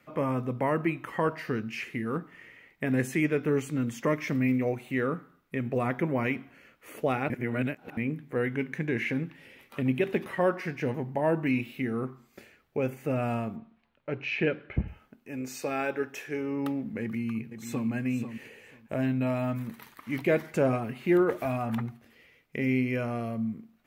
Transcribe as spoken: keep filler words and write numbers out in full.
uh, the Barbie cartridge here, and I see that there's an instruction manual here in black and white, flat, very good condition. And you get the cartridge of a Barbie here with uh, a chip inside or two, maybe, maybe so many. Some, some. And um, you get uh, here um, a um,